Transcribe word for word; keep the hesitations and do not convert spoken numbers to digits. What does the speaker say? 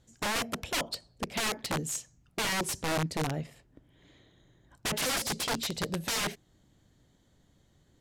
I like the plot, the characters, all spring to life. I chose to teach it at the very